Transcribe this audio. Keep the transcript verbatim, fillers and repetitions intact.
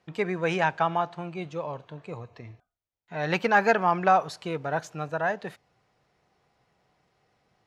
उनके भी वही अहकामात होंगे जो औरतों के होते हैं। लेकिन अगर मामला उसके बरक्स नज़र आए तो